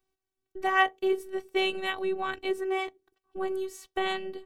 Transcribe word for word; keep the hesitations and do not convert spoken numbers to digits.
That is the thing that we want, isn't it? When you spend